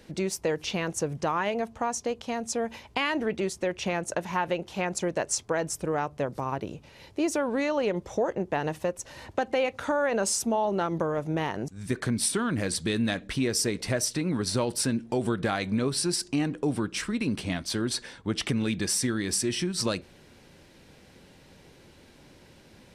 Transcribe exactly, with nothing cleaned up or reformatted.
reduce their chance of dying of prostate cancer, and reduce their chance of having cancer that spreads throughout their body. These are really important benefits, but they occur in a small number of men. The concern has been that P S A testing results in overdiagnosis and overtreating cancers, which can lead to serious issues like